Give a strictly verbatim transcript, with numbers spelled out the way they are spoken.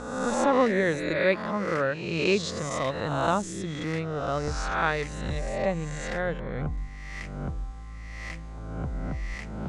several years, the great conqueror engaged himself in thus subduing rebellious tribes and extending his territory.